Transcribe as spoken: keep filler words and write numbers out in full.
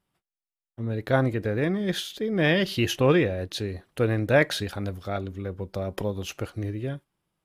Αμερικάνικη εταιρεία είναι, είναι, έχει ιστορία, έτσι. Το ενενήντα έξι είχαν βγάλει, βλέπω, τα πρώτα τους παιχνίδια.